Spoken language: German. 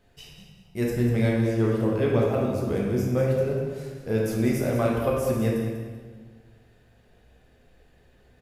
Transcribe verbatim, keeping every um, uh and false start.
Jetzt bin ich mir gar nicht sicher, ob ich noch irgendwas anderes über ihn wissen möchte. Äh, zunächst einmal trotzdem jetzt